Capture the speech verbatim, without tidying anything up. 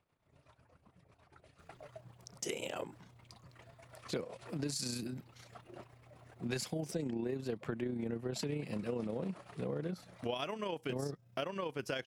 Damn. So this is this whole thing lives at Purdue University in Illinois. Is that where it is? Well, I don't know if it's or, I don't know if it's actually